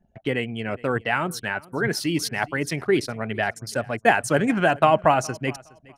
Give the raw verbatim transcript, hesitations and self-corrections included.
getting, you know, third down snaps, we're going to see snap rates increase on running backs and stuff like that. So I think that that thought process makes